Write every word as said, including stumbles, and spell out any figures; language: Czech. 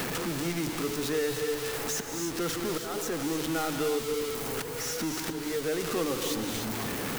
divit, protože se budu trošku vracet možná do textu, který je velikonoční.